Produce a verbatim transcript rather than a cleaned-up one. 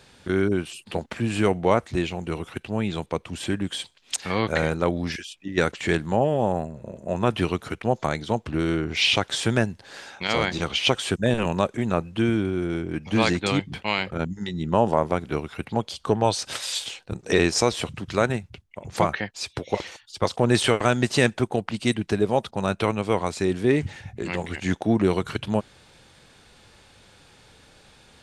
que dans plusieurs boîtes, les gens de recrutement, ils n'ont pas tout ce luxe. Ok. Euh, là où je suis actuellement, on, on a du recrutement, par exemple, euh, chaque semaine. Ah Ça veut ouais. dire chaque semaine, on a une à deux, deux Vague de rue. équipes Ouais. euh, minimum, va- vague de recrutement qui commencent. Et ça sur toute l'année. Enfin, Ok. c'est pourquoi? C'est parce qu'on est sur un métier un peu compliqué de télévente, qu'on a un turnover assez élevé. Et donc, Ok. du coup, le recrutement